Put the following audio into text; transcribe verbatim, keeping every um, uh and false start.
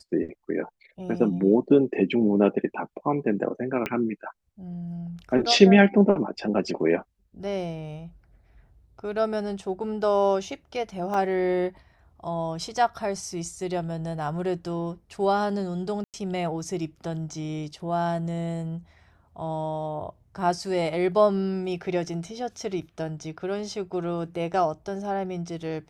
수 있고요. 그래서 예. 모든 대중문화들이 다 포함된다고 생각을 합니다. 음, 아니, 취미 그러면, 활동도 마찬가지고요. 네. 그러면은 조금 더 쉽게 대화를 어, 시작할 수 있으려면은 아무래도 좋아하는 운동팀의 옷을 입던지 좋아하는 어, 가수의 앨범이 그려진 티셔츠를 입던지 그런 식으로 내가 어떤 사람인지를